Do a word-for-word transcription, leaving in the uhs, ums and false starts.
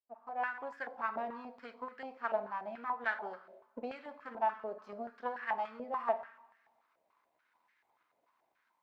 नखरा बोसोरफामानि थैखौ दै खालामनानै मावब्लाबो बे रोखोम रांखौ दिहुननो हानायनि राहा